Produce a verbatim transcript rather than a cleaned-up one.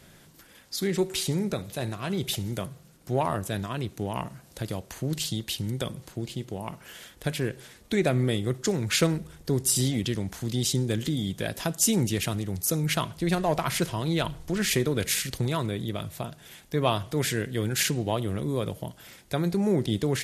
所以说平等在哪里平等，不二在哪里不二，它叫菩提平等，菩提不二。它是对待每个众生都给予这种菩提心的利益的，它境界上的一种增上，就像到大食堂一样，不是谁都得吃同样的一碗饭，对吧？都是有人吃不饱，有人饿得慌，咱们的目的都是